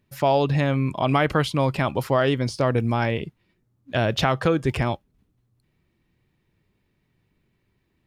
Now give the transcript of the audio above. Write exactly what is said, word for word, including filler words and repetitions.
followed him on my personal account before I even started my uh, Chow Codes account.